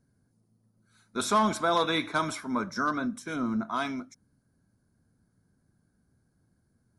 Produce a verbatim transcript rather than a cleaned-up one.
The song's melody comes from a German tune, I'm